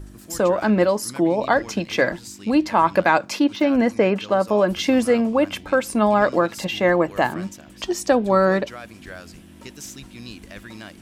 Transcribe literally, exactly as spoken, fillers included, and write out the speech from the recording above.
So a middle school art teacher. We talk about teaching this age level and choosing which personal artwork to share with them. Just a word. Get the sleep you need every night